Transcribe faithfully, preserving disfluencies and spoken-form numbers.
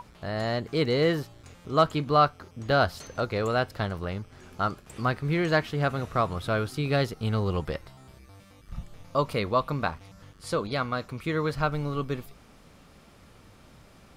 And it is Lucky Block Dust. Okay, well that's kind of lame. Um, my computer's actually having a problem, so I will see you guys in a little bit. Okay, welcome back. So yeah, my computer was having a little bit of